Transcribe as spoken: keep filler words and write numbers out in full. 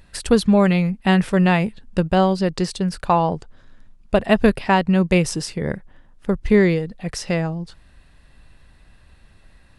'Twas morning, and for night the bells at distance called, but epoch had no basis here, for period exhaled.